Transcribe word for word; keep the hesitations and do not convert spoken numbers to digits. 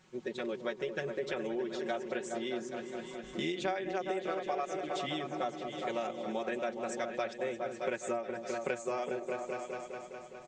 Intermitente à noite, vai ter intermitente à noite, caso precise. E já, ele já tem entrado na palácio executivo, caso que aquela modernidade que nas capitais tem, se precisar, se precisar,